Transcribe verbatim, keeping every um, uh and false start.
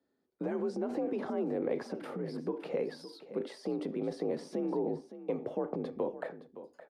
There was nothing behind him except for his bookcase, which seemed to be missing a single important book.